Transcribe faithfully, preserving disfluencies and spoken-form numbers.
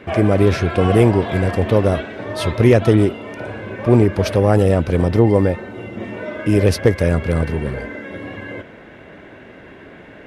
Tima riješi u tom ringu i nakon toga su prijatelji, puni poštovanja jedan prema drugome i respekta jedan prema drugome.